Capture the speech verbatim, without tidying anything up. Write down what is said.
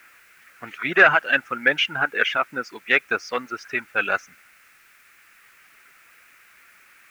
Und wieder hat ein von Menschenhand erschaffenes Objekt das Sonnensystem verlassen.